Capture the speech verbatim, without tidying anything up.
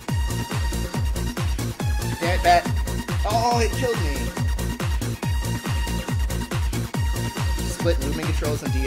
Damn it, bat. Oh, it killed me. Split movement controls and D